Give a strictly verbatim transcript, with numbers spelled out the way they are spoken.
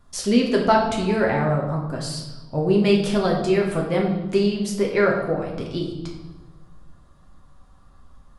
Sleeve the buck to your arrow, Uncas, or we may kill a deer for them thieves the Iroquois to eat.